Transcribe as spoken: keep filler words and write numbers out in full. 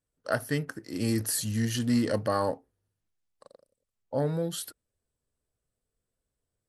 I think it's usually about almost